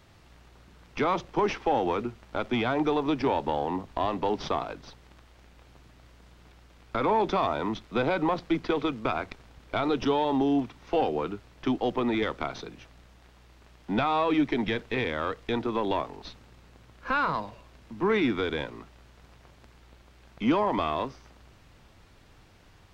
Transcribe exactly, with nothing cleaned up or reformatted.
Just push forward at the angle of the jawbone on both sides. At all times, the head must be tilted back and the jaw moved forward to open the air passage. Now you can get air into the lungs. How? Breathe it in. Your mouth